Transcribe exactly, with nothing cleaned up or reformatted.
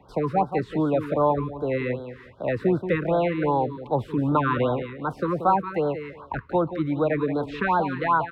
sono fatte sul fronte, eh, sul terreno o sul mare, ma sono fatte a colpi di guerre commerciali, da